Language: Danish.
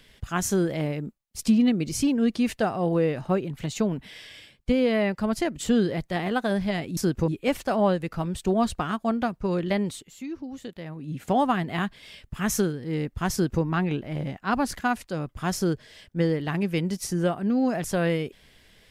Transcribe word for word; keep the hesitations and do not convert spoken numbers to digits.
presset af stigende medicinudgifter og øh, høj inflation. Det øh, kommer til at betyde, at der allerede her i tid på i efteråret vil komme store sparerunder på landets sygehuse, der jo i forvejen er presset, øh, presset på mangel af arbejdskraft og presset med lange ventetider. Og nu altså... Øh,